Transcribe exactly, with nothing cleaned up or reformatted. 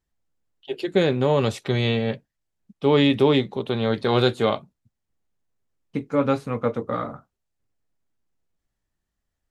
結局脳の仕組み、どういう、どういうことにおいて俺たちは結果を出すのかとか、